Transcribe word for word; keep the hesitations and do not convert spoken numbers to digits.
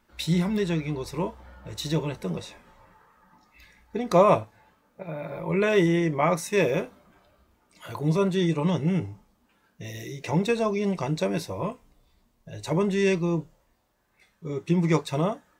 비합리적인 것으로 지적을 했던 것이에요. 그러니까 원래 이 마르크스의 공산주의 이론은 이 경제적인 관점에서 자본주의의 그 빈부격차나